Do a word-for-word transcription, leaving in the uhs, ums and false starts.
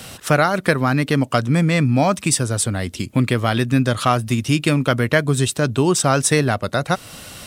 फरार करवाने के मुकदमे में मौत की सजा सुनाई थी। उनके वालिद ने दरखास्त दी थी कि उनका बेटा गुज़िश्ता दो साल से लापता था।